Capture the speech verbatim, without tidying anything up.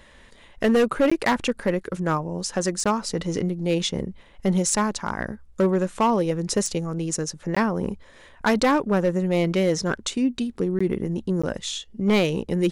And though critic after critic of novels has exhausted his indignation and his satire over the folly of insisting on these as a finale, I doubt whether the demand is not too deeply rooted in the English, nay, in the